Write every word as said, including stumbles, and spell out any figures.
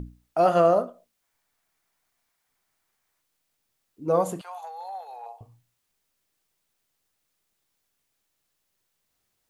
Aham. Nossa, que horror.